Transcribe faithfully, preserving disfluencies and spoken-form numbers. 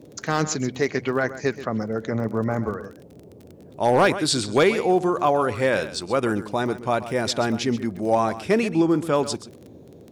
Wisconsin who take a direct hit from it are going to remember it. All right, this is Way Over Our Heads, a Weather and Climate podcast. I'm Jim Dubois. Kenny Blumenfeld's